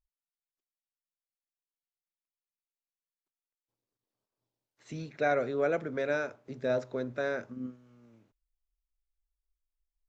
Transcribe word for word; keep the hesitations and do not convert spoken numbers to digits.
Sí, claro, igual la primera, y te das cuenta, mm,